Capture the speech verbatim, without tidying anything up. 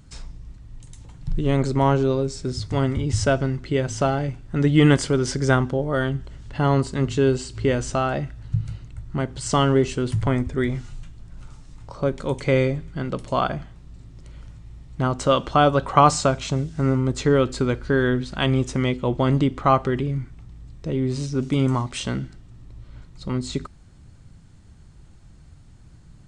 The Young's modulus is one e seven P S I, and the units for this example are in pounds, inches, P S I. My Poisson ratio is zero point three. Click OK and apply. Now to apply the cross-section and the material to the curves, I need to make a one D property that uses the beam option. So once you